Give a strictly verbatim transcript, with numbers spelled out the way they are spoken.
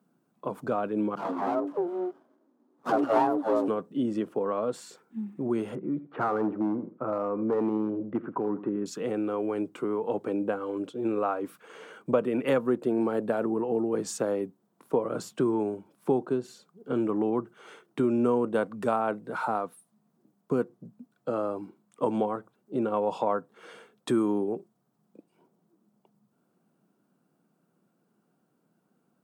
of God in my life. It's not easy for us. We challenged uh, many difficulties and uh, went through up and downs in life. But in everything, my dad will always say for us to focus on the Lord, to know that God have put um, a mark in our heart to